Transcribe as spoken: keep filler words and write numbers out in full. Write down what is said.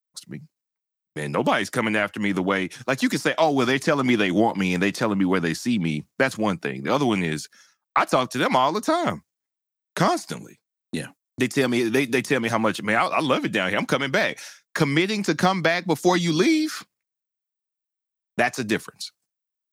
to me. Man, nobody's coming after me the way, like you can say, oh, well, they're telling me they want me and they telling me where they see me. That's one thing. The other one is I talk to them all the time, constantly. Yeah. They tell me, they, they tell me how much, man, I, I love it down here. I'm coming back. Committing to come back before you leave, that's a difference.